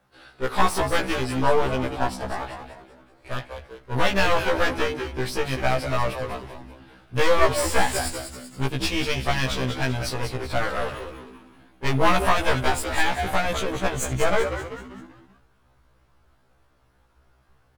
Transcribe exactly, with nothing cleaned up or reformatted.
Their cost of renting is lower than the cost to buy. Okay? Well, right now, if they're renting, they're saving one thousand dollars per month. They are obsessed with achieving financial independence so they can retire early. They want to find their best path to financial independence together.